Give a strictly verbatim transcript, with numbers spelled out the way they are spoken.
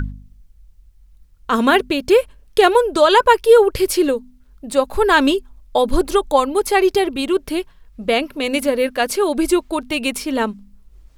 আমার পেটে কেমন দলা পাকিয়ে উঠেছিল যখন আমি অভদ্র কর্মচারীটার বিরুদ্ধে ব্যাঙ্ক ম্যানেজারের কাছে অভিযোগ করতে গেছিলাম।